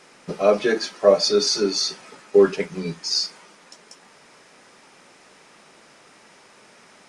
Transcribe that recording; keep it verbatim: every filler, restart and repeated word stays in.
Objects, processes, or techniques.